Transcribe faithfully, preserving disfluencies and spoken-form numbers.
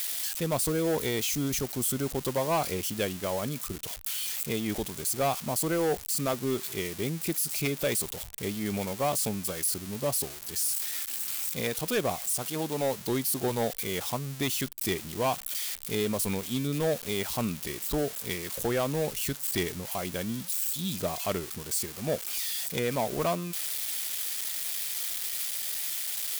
で、まあ、それを、えー、修飾する言葉が、えー、左側に来ると、えー、いうことですが、まあ、それをつなぐ、えー、連結形態素というものが存在するのだそうです。えー、例えば、先ほどのドイツ語の、えー、ハンデヒュッテには、えー、まあ、その犬の、えー、ハンデと、えー、小屋のヒュッテの間に E があるのですけれども、えー、まあ、オラン